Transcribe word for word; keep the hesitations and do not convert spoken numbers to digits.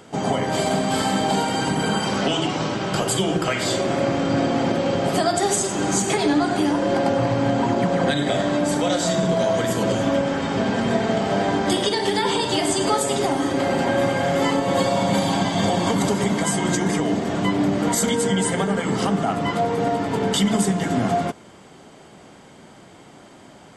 声オーディ活動開始。その調子しっかり守ってよ。何か素晴らしいことが起こりそうだ。敵の巨大兵器が進行してきたわ。刻々と変化する状況、次々に迫られる判断、君の戦略が